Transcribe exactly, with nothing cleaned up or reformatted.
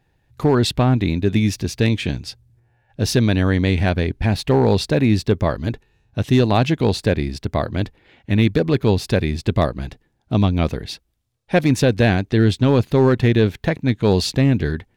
Corresponding to these distinctions, a seminary may have a pastoral studies department, a theological studies department, and a biblical studies department, among others. Having said that, there is no authoritative technical standard